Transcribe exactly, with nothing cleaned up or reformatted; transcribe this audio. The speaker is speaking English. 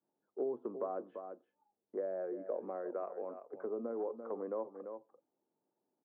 Awesome badge. Yeah, you got to marry that one because I know what's coming up.